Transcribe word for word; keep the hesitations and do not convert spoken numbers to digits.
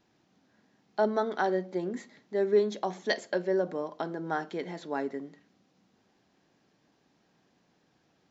Among other things, the range of flats available on the market has widened.